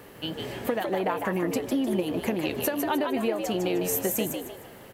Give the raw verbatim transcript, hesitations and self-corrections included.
for that late afternoon to evening commute. So on W V L T News this evening.